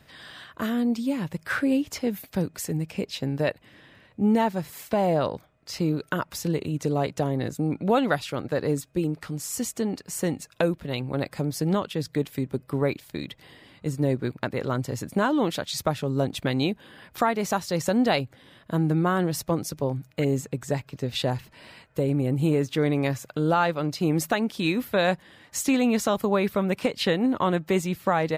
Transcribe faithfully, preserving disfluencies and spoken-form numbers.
And yeah, the creative folks in the kitchen that never fail to absolutely delight diners. And one restaurant that has been consistent since opening when it comes to not just good food, but great food is Nobu at the Atlantis. It's now launched actually a special lunch menu, Friday, Saturday, Sunday. And the man responsible is executive chef Damien. He is joining us live on Teams. Thank you for stealing yourself away from the kitchen on a busy Friday.